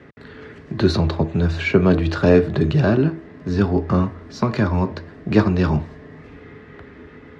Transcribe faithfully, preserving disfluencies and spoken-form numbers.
deux cent trente-neuf chemin du Trève de Galles, zéro un, cent quarante Garnérans